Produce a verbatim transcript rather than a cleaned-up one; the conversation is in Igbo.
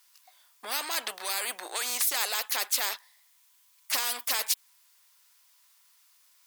Muhammadu Buhari bụ onye isi ala kacha ka nka